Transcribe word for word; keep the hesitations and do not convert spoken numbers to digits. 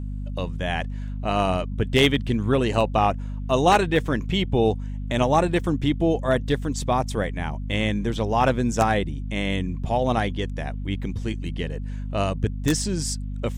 of that. Uh, but David can really help out a lot of different people, and a lot of different people are at different spots right now, and there's a lot of anxiety, and Paul and I get that. We completely get it. Uh, but this is a